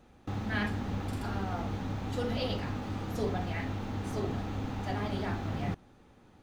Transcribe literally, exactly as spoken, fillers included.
นะชุดพระเอกอะสูตรวันนี้สูตรจะได้หรือยังวันนี้